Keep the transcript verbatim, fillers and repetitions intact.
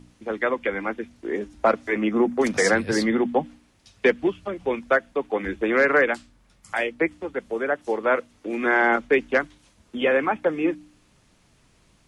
Salgado, que además es, es parte de mi grupo, integrante de mi grupo, se puso en contacto con el señor Herrera a efectos de poder acordar una fecha y además también